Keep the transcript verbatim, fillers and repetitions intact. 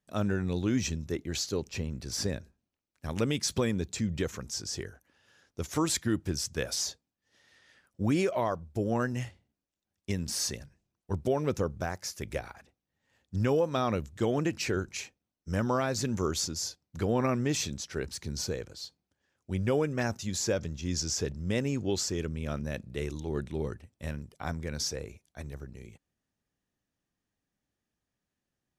under an illusion that you're still chained to sin. Now, let me explain the two differences here. The first group is this. We are born in sin. We're born with our backs to God. No amount of going to church, memorizing verses, going on missions trips can save us. We know in Matthew seven, Jesus said, many will say to me on that day, Lord, Lord, and I'm going to say, I never knew you.